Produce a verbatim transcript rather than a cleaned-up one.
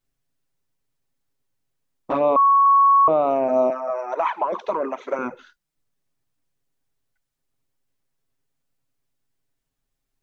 اه. آه، لحمة اكتر ولا فراخ؟